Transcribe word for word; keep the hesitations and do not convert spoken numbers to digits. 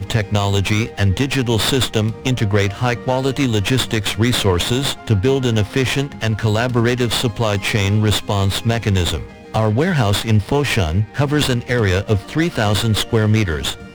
technology and digital system integrate high-quality logistics resources to build an efficient and collaborative supply chain response mechanism. Our warehouse in Foshan covers an area of three thousand square meters.